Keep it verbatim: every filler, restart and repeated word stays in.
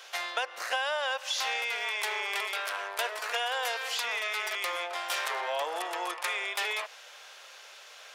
ما تخافش ما تخافش توعودي لي